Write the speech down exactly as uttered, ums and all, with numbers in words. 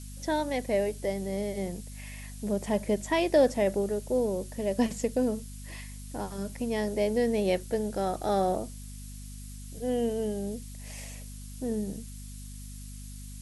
처음에 배울 때는 뭐 잘 그 차이도 잘 모르고 그래가지고 어 그냥 내 눈에 예쁜 거 어 음, 음, 음.